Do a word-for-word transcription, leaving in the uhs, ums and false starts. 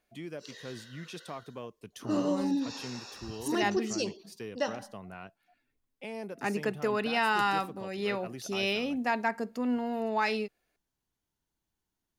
do that because you just talked about the tools, touching the tools, and trying to stay abreast on that. And at the adică same time, teoria that's the difficulty, e right? ok, dar dacă tu nu ai